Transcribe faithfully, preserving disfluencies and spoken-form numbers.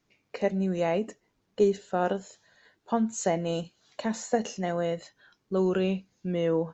Cernywiaid, geuffordd, pontsenni, Castell Newydd, Lowri, Myw.